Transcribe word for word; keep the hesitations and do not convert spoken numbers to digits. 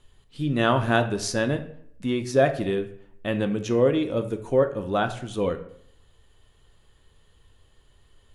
He now had the Senate, the executive, and the majority of the court of last resort.